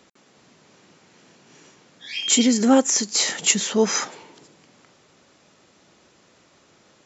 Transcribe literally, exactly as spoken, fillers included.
через двадцать часов